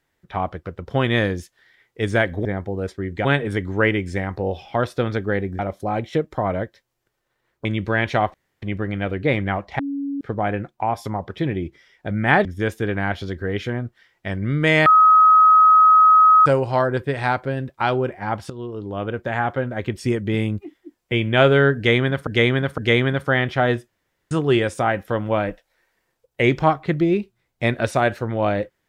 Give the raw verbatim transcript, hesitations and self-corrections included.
topic. But the point is, is that example this where you've got Gwent is a great example. Hearthstone's a great example. A flagship product. When you branch off and you bring another game, now provide an awesome opportunity. Imagine existed in Ashes of Creation, and man, so hard if it happened. I would absolutely love it if that happened. I could see it being another game in the game in the game in the franchise, easily aside from what A P O C could be, and aside from what